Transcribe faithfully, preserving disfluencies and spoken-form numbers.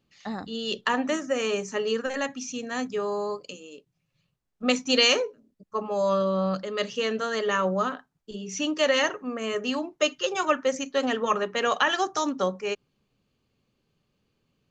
Ajá. Y antes de salir de la piscina, yo eh, me estiré como emergiendo del agua y sin querer me di un pequeño golpecito en el borde, pero algo tonto que